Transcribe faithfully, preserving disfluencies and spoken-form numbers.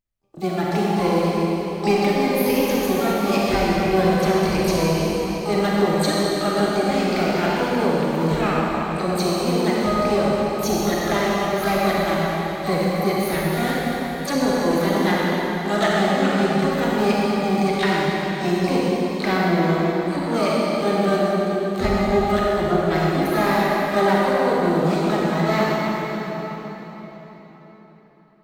Về mặt kinh tế, biến các nhân sĩ trong số văn nghệ thành người trong thể chế. Về mặt tổ chức, còn cần tiến hành cải tạo công đổi đối thoại, đồng chí nghiêm ngặt thông thiệu, chỉ thuận tay, giai đoạn ngắn về phương diện sáng tác. Trong một thời gian ngắn, nó đã biến mọi hình thức văn nghệ như điện ảnh, ký kịch, ca múa, khúc nghệ, vân vân thành bộ phận của bộ máy quốc gia và là công cụ đổi nhạy văn hóa đảng.